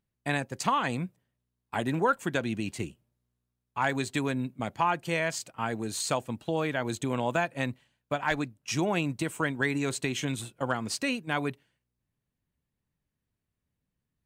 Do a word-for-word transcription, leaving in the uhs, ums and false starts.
And at the time, I didn't work for W B T. I was doing my podcast. I was self-employed. I was doing all that. And but I would join different radio stations around the state, and I would